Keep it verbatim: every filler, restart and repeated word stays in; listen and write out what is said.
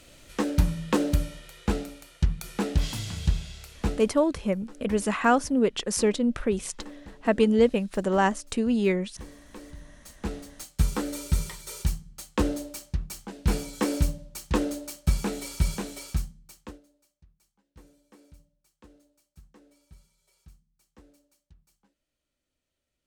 They told him it was a house in which a certain priest had been living for the last two years.